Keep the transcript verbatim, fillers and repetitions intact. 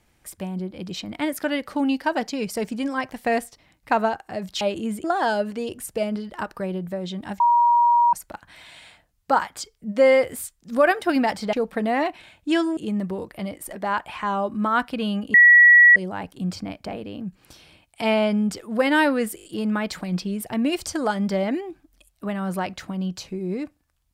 expanded edition. And it's got a cool new cover too. So if you didn't like the first cover of Is Love, the expanded, upgraded version of Prosper. But the what I'm talking about today, Chillpreneur, you'll in the book, and it's about how marketing is like internet dating. And when I was in my twenties, I moved to London when I was like twenty-two.